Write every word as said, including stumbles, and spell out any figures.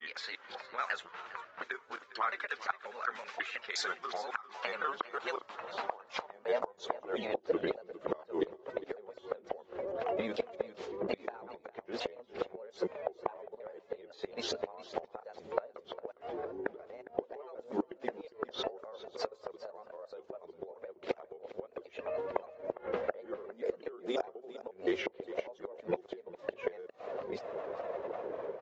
Yes, well, as with targeted communication cases, and